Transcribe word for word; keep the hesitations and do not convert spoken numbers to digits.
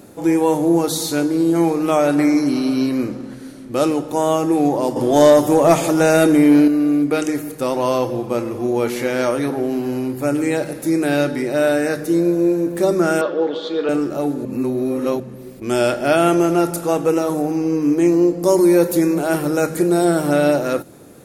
وهو السميع العليم بل قالوا أضغاث أحلام بل افتراه بل هو شاعر فليأتنا بآية كما أرسل الأولون ما آمنت قبلهم من قرية أهلكناها